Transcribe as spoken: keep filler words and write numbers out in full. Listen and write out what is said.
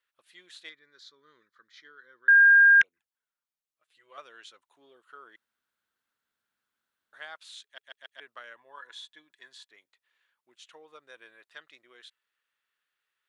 A few stayed in the saloon from sheer irritation. A few others of cooler courage, perhaps aided by a more astute instinct, which told them that in attempting to escape,